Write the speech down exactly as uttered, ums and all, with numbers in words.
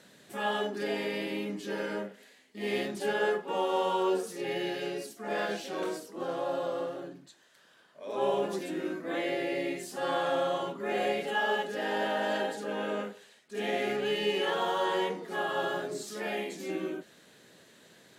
from danger, interposed his precious blood. Oh, to grace, how great a debtor daily I'm constrained to